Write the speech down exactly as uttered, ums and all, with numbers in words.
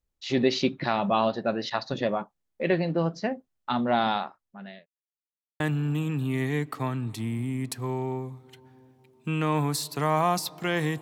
শিশুদের শিক্ষা বা হচ্ছে তাদের স্বাস্থ্যসেবা এটা কিন্তু হচ্ছে আমরা মানে Niñe conditor, nostras pre